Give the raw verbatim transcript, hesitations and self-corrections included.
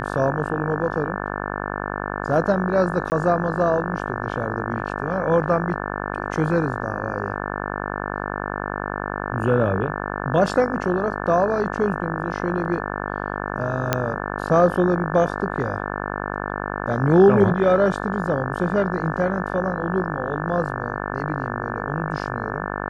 Sağıma soluma bakarım. Zaten biraz da kaza maza almıştır dışarıda büyük ihtimal. Oradan bir çözeriz davayı. Güzel abi. Başlangıç olarak davayı çözdüğümüzde şöyle bir e, sağa sola bir baktık ya. Yani ne oluyor Tamam. diye araştırırız ama bu sefer de internet falan olur mu olmaz mı ne bileyim böyle onu düşünüyorum.